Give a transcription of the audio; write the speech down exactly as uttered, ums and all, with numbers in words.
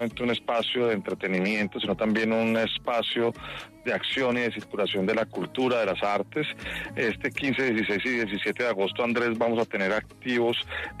un espacio de entretenimiento, sino también un espacio de acción y de circulación de la cultura, de las artes. Este quince, dieciséis y diecisiete de agosto, Andrés, vamos a tener activos